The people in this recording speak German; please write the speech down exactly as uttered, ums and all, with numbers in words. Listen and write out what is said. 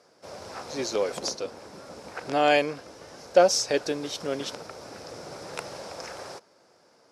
Sie seufzte. Nein, das hätte nicht nur nicht